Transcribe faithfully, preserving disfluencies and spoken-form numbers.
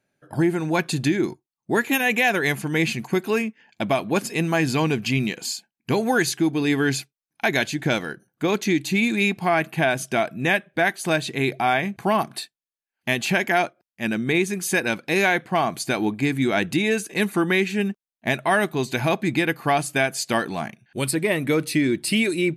or even what to do? Where can I gather information quickly about what's in my zone of genius? Don't worry, School Believers. I got you covered. Go to tuepodcast.net backslash AI prompt and check out an amazing set of A I prompts that will give you ideas, information, and articles to help you get across that start line. Once again, go to tuepodcast.net